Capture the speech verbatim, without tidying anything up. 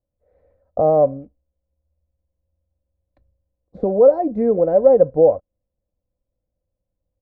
Um, so what I do when I write a book